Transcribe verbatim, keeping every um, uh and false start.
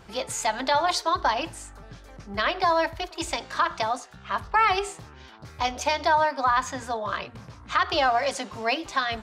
We get seven dollar small bites, nine dollars and fifty cents cocktails, half price, and ten dollar glasses of wine. Happy hour is a great time